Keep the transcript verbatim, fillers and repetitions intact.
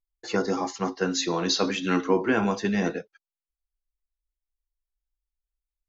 qed jagħti ħafna attenzjoni sabiex din il-problema tingħeleb.